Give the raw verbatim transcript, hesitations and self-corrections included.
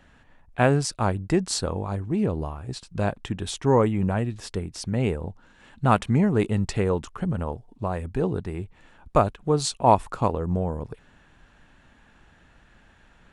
As I did so, I realized that to destroy United States Mail not merely entailed criminal liability, but was off-color morally.